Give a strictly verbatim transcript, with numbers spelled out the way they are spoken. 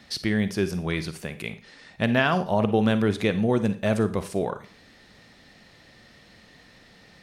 experiences and ways of thinking. And now, Audible members get more than ever before.